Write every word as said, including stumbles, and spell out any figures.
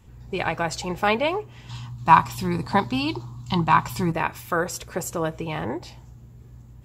the eyeglass chain finding, back through the crimp bead, and back through that first crystal at the end.